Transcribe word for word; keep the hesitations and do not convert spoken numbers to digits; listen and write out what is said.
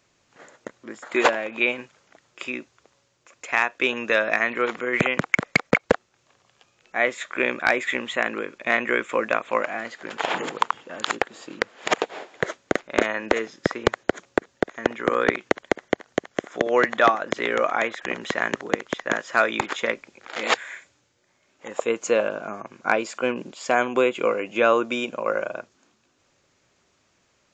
Let's do that again. Keep tapping the Android version. Ice cream, ice cream sandwich, Android four point four ice cream sandwich, as you can see. And this, see, Android four point zero ice cream sandwich. That's how you check if if it's a um, ice cream sandwich or a jelly bean or a